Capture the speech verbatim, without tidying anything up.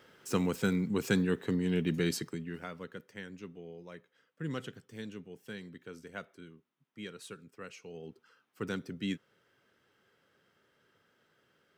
Some within within your community, basically, you have like a tangible, like pretty much like a tangible thing, because they have to be at a certain threshold for them to be.